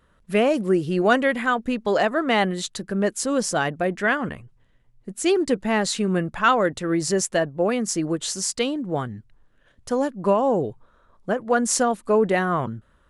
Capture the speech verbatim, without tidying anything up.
Vaguely, he wondered how people ever managed to commit suicide by drowning. It seemed to pass human power to resist that buoyancy which sustained one, to let go, let oneself go down,